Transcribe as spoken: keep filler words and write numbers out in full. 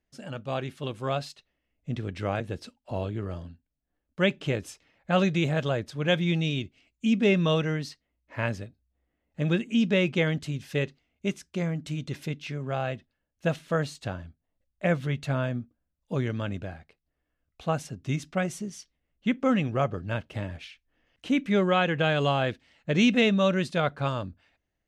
and a body full of rust into a drive that's all your own. Brake kits, L E D headlights, whatever you need, eBay Motors has it. And with eBay Guaranteed Fit, it's guaranteed to fit your ride the first time, every time, or your money back. Plus, at these prices, you're burning rubber, not cash. Keep your ride or die alive at ebay motors dot com.